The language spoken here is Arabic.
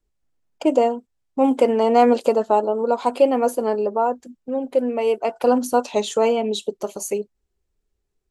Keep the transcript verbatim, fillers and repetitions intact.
كده. ممكن نعمل كده فعلا، ولو حكينا مثلا لبعض ممكن ما يبقى الكلام سطحي شوية مش بالتفاصيل.